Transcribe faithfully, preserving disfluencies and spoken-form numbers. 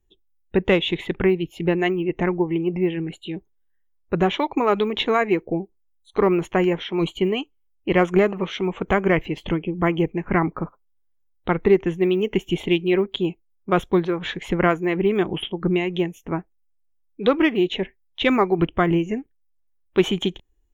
пытающихся проявить себя на ниве торговли недвижимостью, подошел к молодому человеку, скромно стоявшему у стены и разглядывавшему фотографии в строгих багетных рамках, портреты знаменитостей средней руки, воспользовавшихся в разное время услугами агентства. «Добрый вечер. Чем могу быть полезен?» Посетитель